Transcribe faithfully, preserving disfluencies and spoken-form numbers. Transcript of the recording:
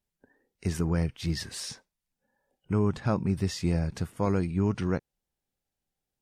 is the way of Jesus. Lord, help me this year to follow your direction